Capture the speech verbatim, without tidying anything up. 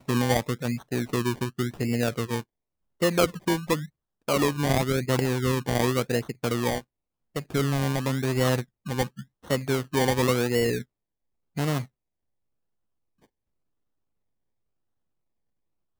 फिर मैं वापस हम स्कूल से दूसरे स्कूल खेलने जाते थे। फिर बट फिर जब कॉलेज में आ गए, बड़े हो गए, पढ़ाई का प्रेशर पड़ गया, सब खेलना मिलना बंद हो गया, मतलब सब दोस्त अलग अलग हो गए, है ना।